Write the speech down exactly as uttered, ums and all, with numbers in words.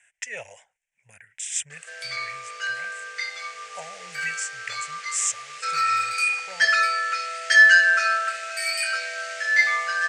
Still, muttered Smith under his breath, all this doesn't solve the real problem.